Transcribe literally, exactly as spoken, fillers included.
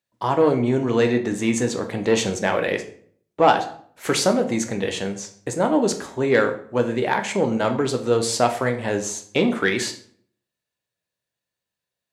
autoimmune-related diseases or conditions nowadays. But for some of these conditions, it's not always clear whether the actual numbers of those suffering has increased